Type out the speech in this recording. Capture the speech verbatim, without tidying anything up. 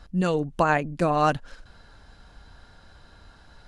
No, by God.